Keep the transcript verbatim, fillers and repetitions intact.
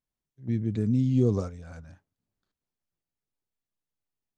Birbirlerini yiyorlar yani.